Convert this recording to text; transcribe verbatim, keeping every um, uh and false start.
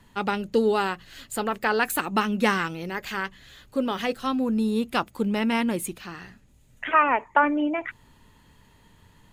บางตัวสำหรับการรักษาบางอย่างเนี่ยนะคะคุณหมอให้ข้อมูลนี้กับคุณแม่ๆหน่อยสิคะค่ะตอนนี้นะคะ